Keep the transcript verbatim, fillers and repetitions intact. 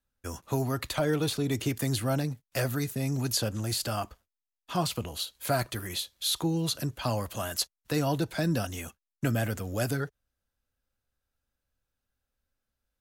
who work tirelessly to keep things running, everything would suddenly stop. Hospitals, factories, schools, and power plants, they all depend on you, no matter the weather